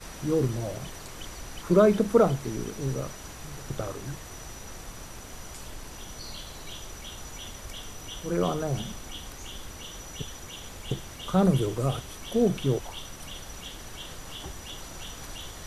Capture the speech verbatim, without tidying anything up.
夜もフライトプランっていう映画ことあるね。これはね、彼女が飛行機を